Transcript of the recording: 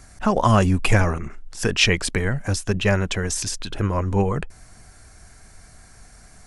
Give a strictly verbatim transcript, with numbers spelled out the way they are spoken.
"How are you, Karen?" said Shakespeare, as the janitor assisted him on board.